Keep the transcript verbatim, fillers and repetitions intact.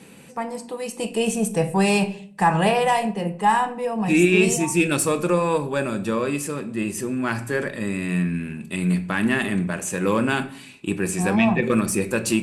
España estuviste y qué hiciste? ¿Fue carrera, intercambio, Sí, maestría? sí, sí, nosotros, bueno, yo hizo- yo hice un máster en, en España, en Barcelona, y precisamente Oh, conocí a esta chica.